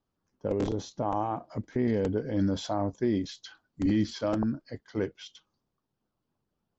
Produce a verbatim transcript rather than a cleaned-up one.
There was a star appeared in the southeast, ye sun eclipsed.